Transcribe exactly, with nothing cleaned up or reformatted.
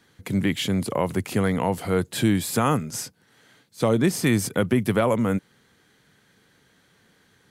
convictions of the killing of her two sons. So this is a big development.